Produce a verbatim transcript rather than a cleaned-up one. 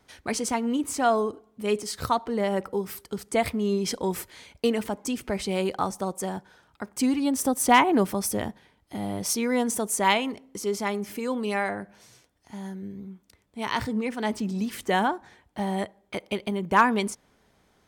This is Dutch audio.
Maar ze zijn niet zo wetenschappelijk of, of technisch of innovatief per se als dat de Arcturians dat zijn of als de uh, Sirians dat zijn. Ze zijn veel meer, um, nou ja, eigenlijk meer vanuit die liefde uh, en, en het daar mensen